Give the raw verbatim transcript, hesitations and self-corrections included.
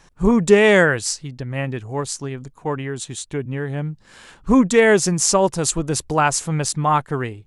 "Who dares," he demanded hoarsely of the courtiers who stood near him, "who dares insult us with this blasphemous mockery?